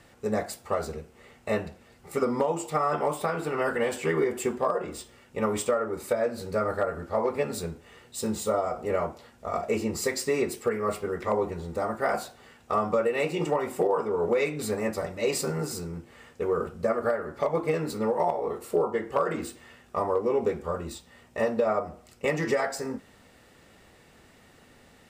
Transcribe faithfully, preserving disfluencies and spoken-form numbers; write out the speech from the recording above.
the next president. And for the most time, most times in American history, we have two parties. You know, we started with Feds and Democratic Republicans, and since, uh, you know, uh, eighteen sixty, it's pretty much been Republicans and Democrats. Um, but in eighteen twenty-four, there were Whigs and anti-Masons, and there were Democratic Republicans, and there were all there were four big parties, um, or little big parties. And um, Andrew Jackson